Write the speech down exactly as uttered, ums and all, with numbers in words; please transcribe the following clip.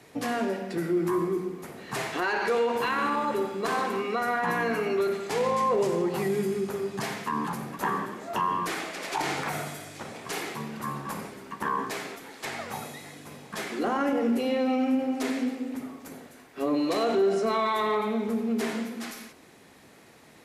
I went through, I'd go out of my mind, but for you, lying in her mother's arms,